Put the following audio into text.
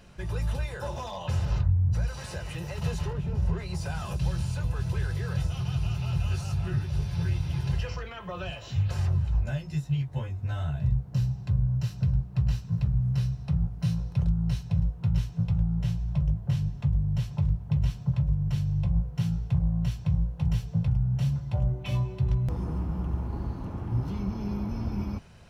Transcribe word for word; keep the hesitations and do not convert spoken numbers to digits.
Clear. Oh. Better reception and distortion-free sound for super clear hearing. The spirit of radio. Just remember this. ninety-three point nine.